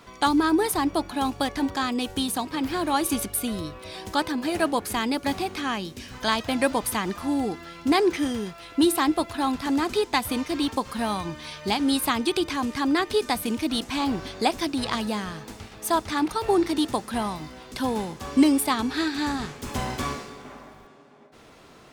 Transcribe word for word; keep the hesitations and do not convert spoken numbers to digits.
ต่อมาเมื่อศาลปกครองเปิดทำการในปี สองพันห้าร้อยสี่สิบสี่ ก็ทำให้ระบบศาลในประเทศไทยกลายเป็นระบบศาลคู่นั่นคือมีศาลปกครองทำหน้าที่ตัดสินคดีปกครองและมีศาลยุติธรรมทำหน้าที่ตัดสินคดีแพ่งและคดีอาญาสอบถามข้อมูลคดีปกครองโทรหนึ่งสามห้าห้า